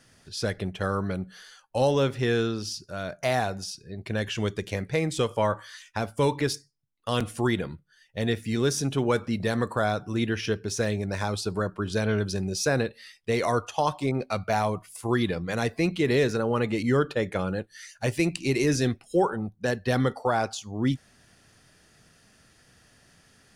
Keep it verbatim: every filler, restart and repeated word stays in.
second term, and all of his uh, ads in connection with the campaign so far have focused on freedom. And if you listen to what the Democrat leadership is saying in the House of Representatives and the Senate, they are talking about freedom. And I think it is, and I want to get your take on it, I think it is important that Democrats re-